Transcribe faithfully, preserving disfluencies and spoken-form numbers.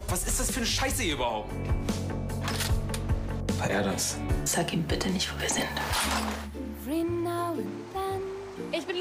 Was ist das für eine Scheiße hier überhaupt? War er das? Sag ihm bitte nicht, wo wir sind. Ich bin